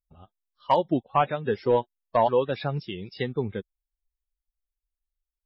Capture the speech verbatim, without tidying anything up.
了。毫不夸张地说，保罗的伤情牵动着